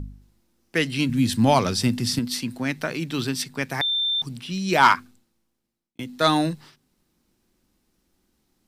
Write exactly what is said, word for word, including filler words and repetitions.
pedindo esmolas entre cento e cinquenta e duzentos e cinquenta reais por dia. Então,